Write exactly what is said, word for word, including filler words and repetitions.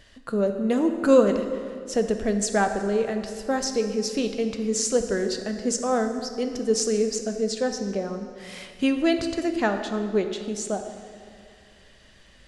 Good, no good, said the prince rapidly, and thrusting his feet into his slippers and his arms into the sleeves of his dressing-gown, he went to the couch on which he slept.